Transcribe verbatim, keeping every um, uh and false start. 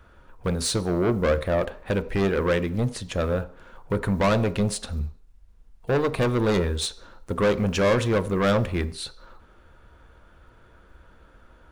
when the Civil War broke out, had appeared arrayed against each other, were combined against him. All the Cavaliers, the great majority of the Roundheads,